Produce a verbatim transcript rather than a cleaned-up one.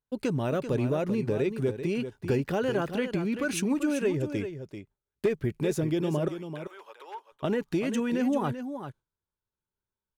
કે મારા પરિવારની દરેક વ્યક્તિ ગઈકાલે રાત્રે ટીવી પર શું જોઈ રહી હતી. તે ફિટનેસ અંગેનો મારો હતો અને તે જોઈને હું